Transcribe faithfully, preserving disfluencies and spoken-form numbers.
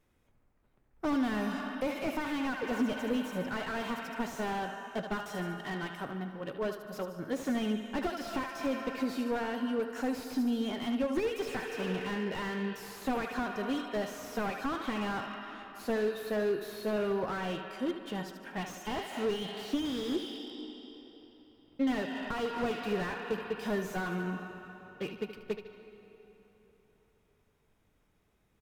Oh no, if, if I hang up it doesn't get deleted. I, I have to press a, a button and I can't remember what it was because I wasn't listening. I got distracted because you were you were close to me and, and you're really distracting and, and so I can't delete this, so I can't hang up. So, so, so I could just press every key. No, I won't do that because, um, be, be, be,